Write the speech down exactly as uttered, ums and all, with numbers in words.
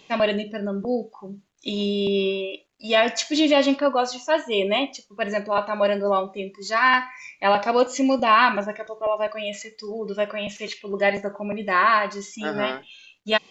tá morando em Pernambuco e, e é o tipo de viagem que eu gosto de fazer, né? Tipo, por exemplo, ela tá morando lá há um tempo já, ela acabou de se mudar, mas daqui a pouco ela vai conhecer tudo, vai conhecer, tipo, lugares da comunidade, assim, né? Aham. E aí